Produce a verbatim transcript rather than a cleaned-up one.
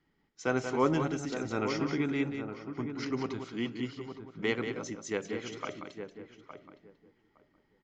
Seine Freundin hatte sich an seiner Schulter gelehnt und schlummerte friedlich, während er sie zärtlich streichelte.